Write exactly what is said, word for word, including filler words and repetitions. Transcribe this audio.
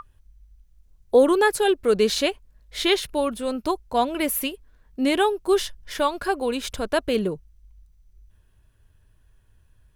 অরুণাচল প্রদেশে শেষ পর্যন্ত কংগ্রেসই নিরঙ্কুশ সংখ্যাগরিষ্ঠতা পেল।